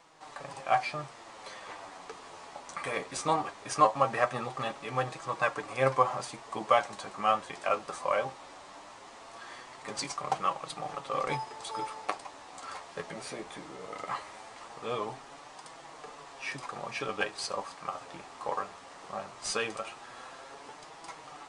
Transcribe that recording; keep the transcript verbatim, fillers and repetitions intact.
Okay, action. Okay, it's not it's not might be happening. Not it might not happen here, but as you go back into the command, we add the file. You can see it's coming now. It's momentary. It's good. I can say to uh, hello. Should come on. Should update itself automatically. Corin. Right. Save it.